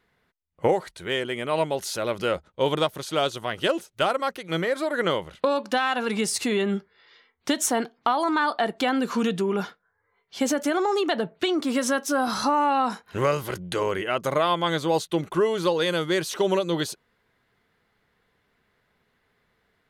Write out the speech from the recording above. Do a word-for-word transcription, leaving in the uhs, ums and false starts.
Och, tweelingen, allemaal hetzelfde. Over dat versluizen van geld, daar maak ik me meer zorgen over. Ook daar vergis je in. Dit zijn allemaal erkende goede doelen. Je zit helemaal niet bij de pinken, je zit... Uh, oh. Wel verdorie, uit het raam hangen zoals Tom Cruise al heen en weer schommelend nog eens...